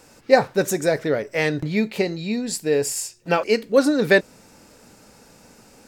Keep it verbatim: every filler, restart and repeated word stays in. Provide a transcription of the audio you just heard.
Yeah, that's exactly right. And you can use this. Now, it wasn't invented